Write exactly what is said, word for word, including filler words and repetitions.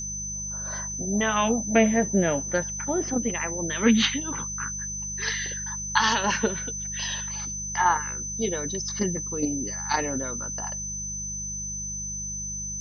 No, my head, no. That's probably something I will never do. Uh, uh, you know, just physically, I don't know about that.